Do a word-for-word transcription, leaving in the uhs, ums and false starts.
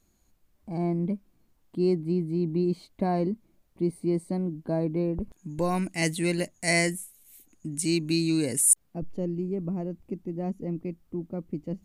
and K G G B style precision guided bomb as well as G B U S। अब चलिए भारत के Tejas M के to का feature